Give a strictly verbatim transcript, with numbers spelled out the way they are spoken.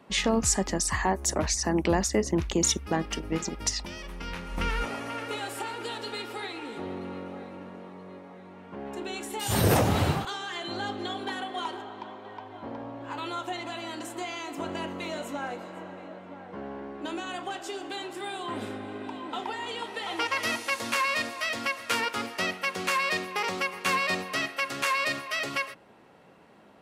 essentials such as hats or sunglasses in case you plan to visit.